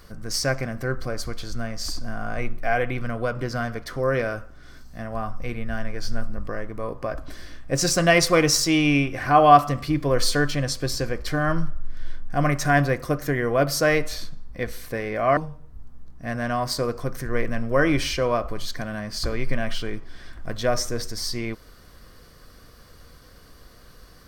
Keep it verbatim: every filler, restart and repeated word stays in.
the second and third place, which is nice. Uh, I added even a Web Design Victoria, and well, eighty-nine I guess is nothing to brag about, but it's just a nice way to see how often people are searching a specific term, how many times they click through your website, if they are, and then also the click-through rate, and then where you show up, which is kind of nice. So you can actually adjust this to see